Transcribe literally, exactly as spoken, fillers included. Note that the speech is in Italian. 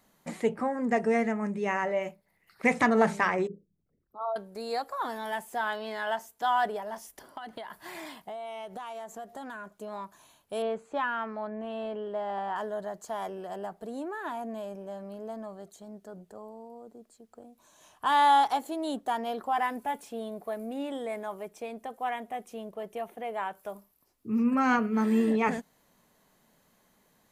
Seconda guerra mondiale. Questa non la Mm. sai. Oddio, come non la sai, Mina? La storia, la storia. Eh, dai, aspetta un attimo. Eh, siamo nel... Allora, c'è l- la prima è nel millenovecentododici. qui- Eh, è finita nel quarantacinque, millenovecentoquarantacinque, ti ho fregato. Mamma mia,